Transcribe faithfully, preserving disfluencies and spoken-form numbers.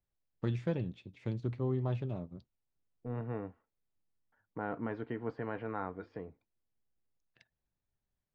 Foi diferente, diferente do que eu imaginava. Uhum. Mas, mas o que que você imaginava, assim?